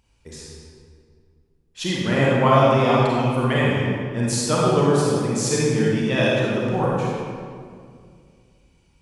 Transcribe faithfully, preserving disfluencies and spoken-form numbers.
She ran wildly out to look for Manny and stumbled over something sitting near the edge of the porch.